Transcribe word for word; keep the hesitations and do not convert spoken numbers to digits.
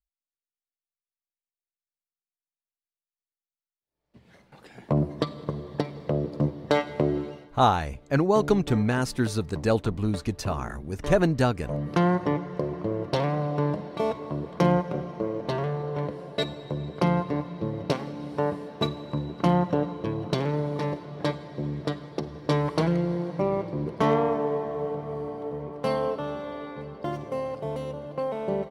Hi, and welcome to Masters of the Delta Blues Guitar with Kevin Duggan.